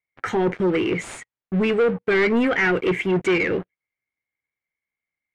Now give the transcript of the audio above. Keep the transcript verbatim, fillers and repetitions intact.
Call police. We will burn you out if you do.